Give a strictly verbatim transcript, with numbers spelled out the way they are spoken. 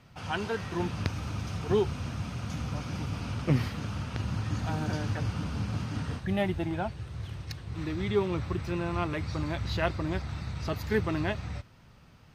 Hundred room roof. பின்னாடி தெரியுதா? இந்த வீடியோ உங்களுக்கு பிடிச்சிருந்ததுன்னா லைக் பண்ணுங்கள், ஷேர் பண்ணுங்கள், சப்ஸ்கிரைப் பண்ணுங்கள்.